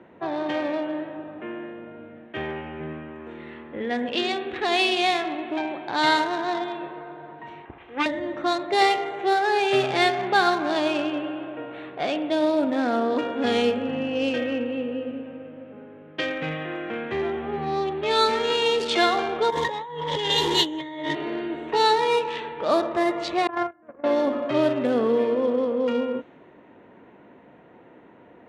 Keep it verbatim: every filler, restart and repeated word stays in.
Lặng im thấy em cùng ai, vẫn khoảng cách với em bao ngày, anh đâu nào hay. Nhói trong góc khi nhìn anh với cô ta trao hôn đầu.